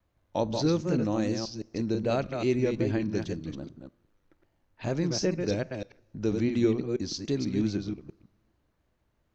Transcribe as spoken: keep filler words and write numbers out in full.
Observe the noise in the dark area behind the gentleman. Having said that, the video is still usable.